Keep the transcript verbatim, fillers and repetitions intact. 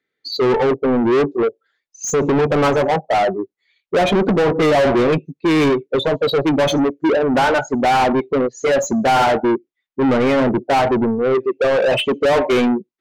ou com o outro, se sentir muito mais à vontade. Eu acho muito bom ter alguém, porque eu sou uma pessoa que gosta muito de andar na cidade, conhecer a cidade, de manhã, de tarde, de noite, então eu acho que ter alguém